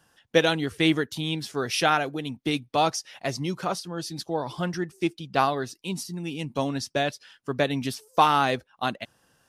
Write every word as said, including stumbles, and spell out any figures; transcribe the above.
Bet on your favorite teams for a shot at winning big bucks, as new customers can score one hundred fifty dollars instantly in bonus bets for betting just five on